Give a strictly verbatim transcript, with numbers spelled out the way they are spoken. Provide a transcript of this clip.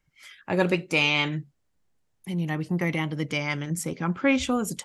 I got a big dam, and, you know, we can go down to the dam and see. I'm pretty sure there's a